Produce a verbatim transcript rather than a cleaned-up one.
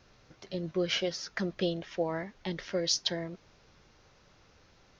in Bush's campaign for and first term.